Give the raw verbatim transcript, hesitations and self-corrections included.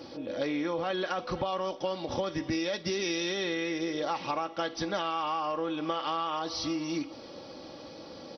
أيها الأكبر قم خذ بيدي، أحرقت نار المآسي.